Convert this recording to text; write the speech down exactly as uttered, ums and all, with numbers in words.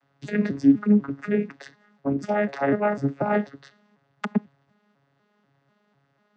sind sie gut gepflegt und sei teilweise veraltet.